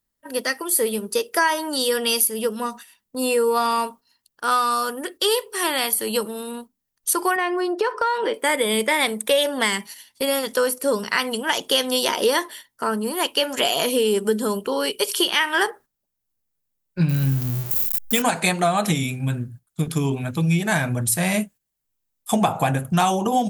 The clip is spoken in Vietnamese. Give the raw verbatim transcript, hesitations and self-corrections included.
người ta cũng sử dụng trái cây nhiều nè, sử dụng ờ, nhiều ờ, ờ, nước ép hay là sử dụng sô cô la nguyên chất á, người ta để người ta làm kem mà, cho nên là tôi thường ăn những loại kem như vậy á, còn những loại kem rẻ thì bình thường tôi ít khi ăn lắm. Ừm, những loại kem đó thì mình thường thường là tôi nghĩ là mình sẽ không bảo quản được lâu đúng không